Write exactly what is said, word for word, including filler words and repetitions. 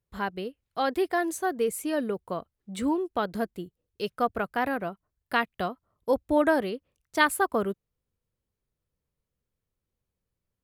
ଭାବେ ଅଧିକାଂଶ ଦେଶୀୟ ଲୋକ ଝୁମ୍ ପଦ୍ଧତି, ଏକ ପ୍ରକାରର କାଟ ଓ ପୋଡ଼ରେ ଚାଷ କରୁ ।